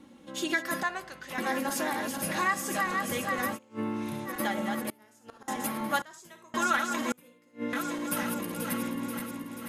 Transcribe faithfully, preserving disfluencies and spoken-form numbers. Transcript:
日が傾く暗がりの空にカラスが飛んでいくだけ。誰も当てないその風、私の心は